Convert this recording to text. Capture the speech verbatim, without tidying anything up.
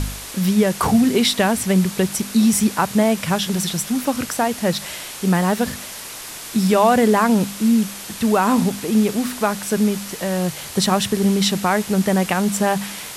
Wie cool ist das, wenn du plötzlich easy abnehmen kannst? Und das ist, was du vorher gesagt hast. Ich meine einfach, jahrelang, ich, du auch, irgendwie aufgewachsen mit äh, der Schauspielerin Mischa Barton und diesen ganzen